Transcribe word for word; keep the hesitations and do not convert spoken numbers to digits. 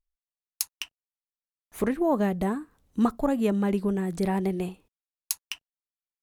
Bũrũri wa Uganda makũragia marigũ na njĩra nene.